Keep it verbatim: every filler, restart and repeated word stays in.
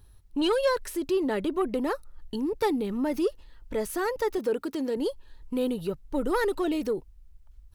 New York city నడిబొడ్డున ఇంత నెమ్మది, ప్రశాంతత దొరుకుతుందని నేను ఎప్పుడూ అనుకోలేదు!